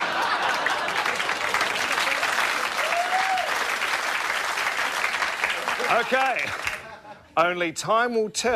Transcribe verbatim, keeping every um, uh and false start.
OK. Only time will tell.